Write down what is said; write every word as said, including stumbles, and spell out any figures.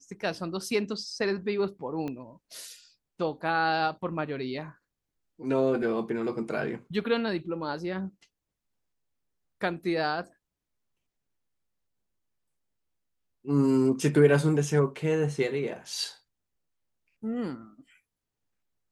este caso son doscientos seres vivos por uno. Toca por mayoría. No, yo opino lo contrario. Yo creo en la diplomacia. Cantidad. Mm, si tuvieras un deseo, ¿qué desearías? Mm.